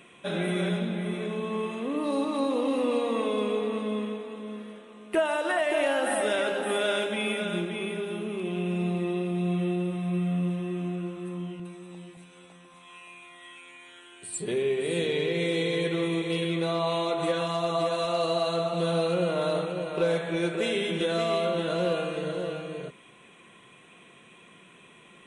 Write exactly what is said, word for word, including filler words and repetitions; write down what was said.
प्रकृति